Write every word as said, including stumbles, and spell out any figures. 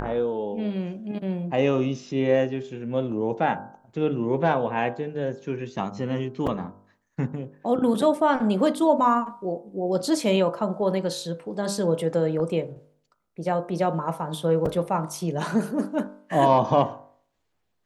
还有嗯嗯还有一些就是什么卤肉饭，这个卤肉饭我还真的就是想现在去做呢。哦，卤肉饭你会做吗？我我我之前有看过那个食谱，但是我觉得有点比较比较麻烦，所以我就放弃了。哦，